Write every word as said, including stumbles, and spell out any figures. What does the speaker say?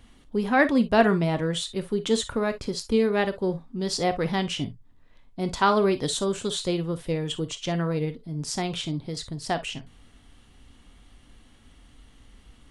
We hardly better matters if we just correct his theoretical misapprehension and tolerate the social state of affairs which generated and sanctioned his conception.